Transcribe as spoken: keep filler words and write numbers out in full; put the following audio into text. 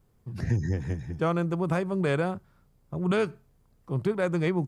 Cho nên tôi mới thấy vấn đề đó không có được. Còn trước đây tôi nghĩ mục